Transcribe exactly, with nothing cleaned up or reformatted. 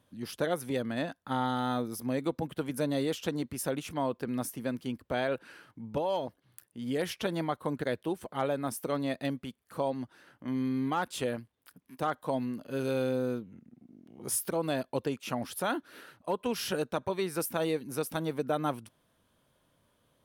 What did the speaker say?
już teraz wiemy, a z mojego punktu widzenia jeszcze nie pisaliśmy o tym na steven king kropka p l, bo jeszcze nie ma konkretów, ale na stronie empik kropka com macie taką y, stronę o tej książce. Otóż ta powieść zostaje, zostanie wydana w